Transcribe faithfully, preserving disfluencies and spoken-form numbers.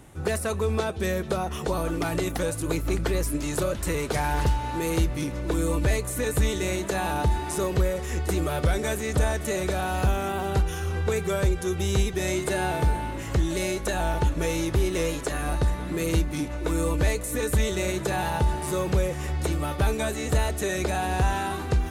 Blessa kuma paper, world manifest with the grace ndizoteka. Maybe we'll make sense later. Somewhere timabanga zitateka. We're going to be better later, maybe later. Maybe we'll make sense later. Somewhere timabanga zitateka.